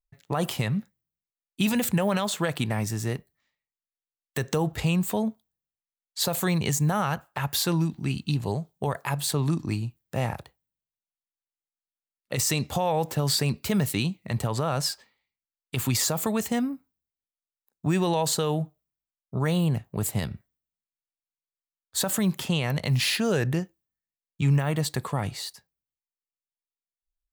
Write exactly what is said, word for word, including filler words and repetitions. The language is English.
like him, even if no one else recognizes it, that though painful, suffering is not absolutely evil or absolutely bad. As Saint Paul tells Saint Timothy and tells us, if we suffer with him, we will also reign with him. Suffering can and should unite us to Christ.